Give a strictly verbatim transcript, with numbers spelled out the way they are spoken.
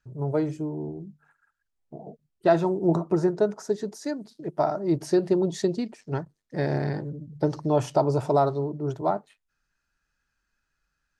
Não vejo que haja um, um representante que seja decente. Epá, e decente em muitos sentidos, não é? É, tanto que nós estávamos a falar do, dos debates.